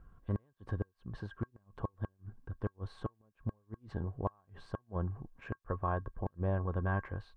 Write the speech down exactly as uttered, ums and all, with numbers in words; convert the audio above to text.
In answer to this, Missus Greenough told him that there was so much more reason why someone should provide the poor man with a mattress.